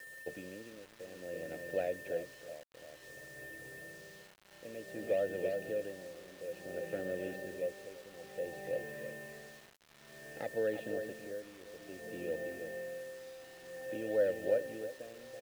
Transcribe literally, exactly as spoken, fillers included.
will be meeting his family in a flag-draped crosswalk. Inmate Sue Garza was killed in an ambush when the firm released his location on Facebook. Operational security is a big deal. Be aware of what you are saying